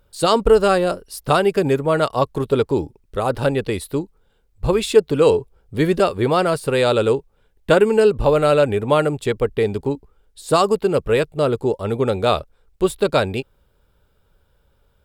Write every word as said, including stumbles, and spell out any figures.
సాంప్రదాయ, స్థానిక నిర్మాణ ఆకృతులకు ప్రాధాన్యత ఇస్తూ, భవిష్యత్తులో వివిధ విమానాశ్రయాలలో టెర్మినల్ భవనాల నిర్మాణం చేపట్టేందుకు సాగుతున్న ప్రయత్నాలకు అనుగుణంగా పుస్తకాన్ని